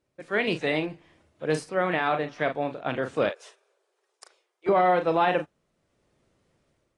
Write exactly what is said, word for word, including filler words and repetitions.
for anything, but is thrown out and trampled underfoot. You are the light of